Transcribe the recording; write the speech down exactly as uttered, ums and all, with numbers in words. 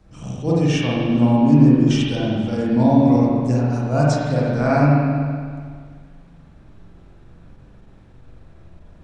خودشان نامه نوشتند و امام را دعوت کردند